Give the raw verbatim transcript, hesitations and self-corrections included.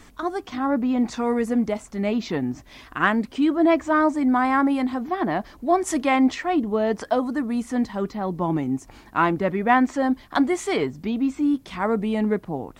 other Caribbean tourism destinations, and Cuban exiles in Miami and Havana once again trade words over the recent hotel bombings. I'm Debbie Ransom, and this is B B C Caribbean Report.